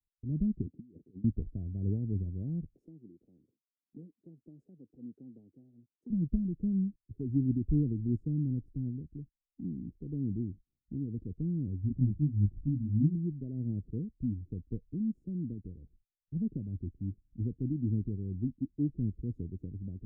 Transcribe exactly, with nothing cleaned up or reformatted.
La banque a tout accueilli pour faire valoir vos avoirs sans vous les prendre. Mais quand vous pensez à votre premier compte bancaire, c'est dans le temps à l'école, là, vous faisiez vos dépôts avec vos sommes dans la petite enveloppe, là. Hum, c'était bien beau. Mais avec le temps, vous pensez que vous coûtez des milliers de dollars en frais, puis vous ne faites pas une somme d'intérêt. Avec la banque Q, vous obtenez des intérêts élevés et aucun frais sur vos services bancaires.